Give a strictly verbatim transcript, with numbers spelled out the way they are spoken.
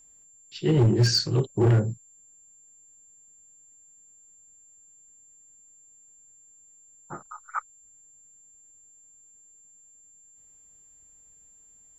Que isso, loucura.